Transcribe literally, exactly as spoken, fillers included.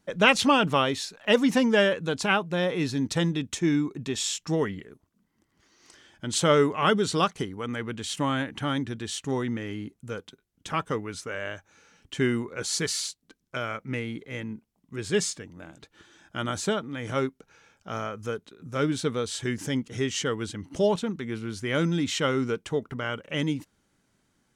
That's my advice. Everything there that's out there is intended to destroy you. And so I was lucky when they were destroy, trying to destroy me that Tucker was there to assist uh, me in resisting that. And I certainly hope uh, that those of us who think his show was important because it was the only show that talked about any